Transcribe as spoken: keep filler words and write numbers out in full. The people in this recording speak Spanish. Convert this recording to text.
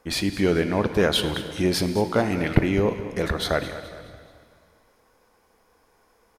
municipio de norte a sur y desemboca en el río El Rosario.